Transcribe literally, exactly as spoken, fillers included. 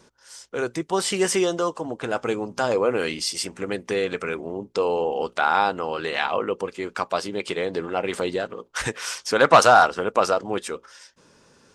Pero el tipo sigue siguiendo como que la pregunta de, bueno, y si simplemente le pregunto o tan o le hablo porque capaz si me quiere vender una rifa y ya no. Suele pasar, suele pasar mucho.